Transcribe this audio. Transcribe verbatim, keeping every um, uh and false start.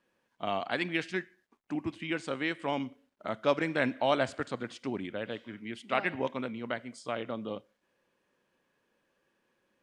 Uh, I think we are still two to three years away from uh, covering the, all aspects of that story, right? Like we, we started yeah. work on the neobanking side, on the